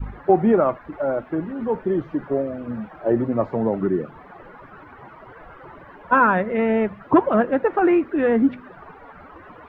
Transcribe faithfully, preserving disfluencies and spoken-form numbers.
Ô Bira, é, feliz ou triste com a eliminação da Hungria? Ah, é, como eu até falei, a gente